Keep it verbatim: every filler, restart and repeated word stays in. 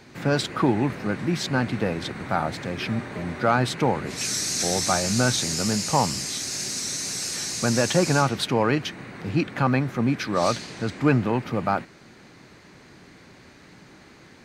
First cooled for at least ninety days at the power station in dry storage or by immersing them in ponds. When they're taken out of storage, the heat coming from each rod has dwindled to about